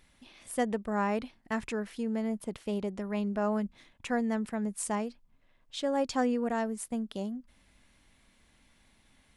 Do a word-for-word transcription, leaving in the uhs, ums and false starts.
said the bride, after a few minutes had faded the rainbow and turned them from its sight. "Shall I tell you what I was thinking?"